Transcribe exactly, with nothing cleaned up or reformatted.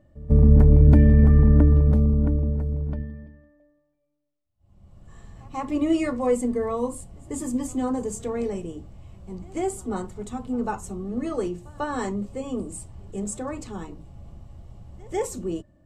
Happy New Year, boys and girls. This is Miss Nona, the Story Lady. And this month we're talking about some really fun things in story time. This week